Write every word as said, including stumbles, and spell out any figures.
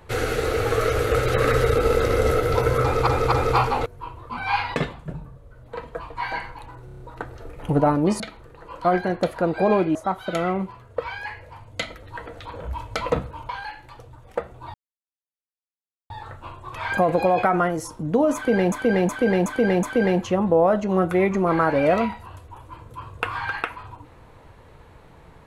Vou dar uma mistura. Olha, ele tá ficando colorido. Safrão. Ó, vou colocar mais duas pimentas, pimentas, pimentas, pimentas, pimentinha bode, uma verde e uma amarela.